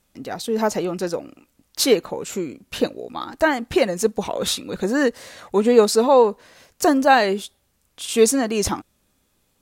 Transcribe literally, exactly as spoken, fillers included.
人家，所以他才用这种借口去骗我嘛。当然骗人是不好的行为，可是我觉得有时候站在学生的立场，